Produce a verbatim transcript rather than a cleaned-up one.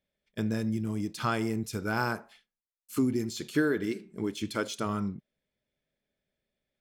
And then, you know, you tie into that food insecurity, which you touched on